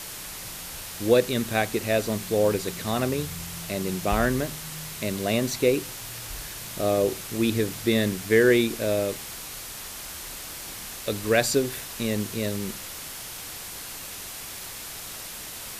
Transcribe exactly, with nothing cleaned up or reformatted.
what impact it has on Florida's economy and environment and landscape. Uh, we have been very uh, aggressive in, in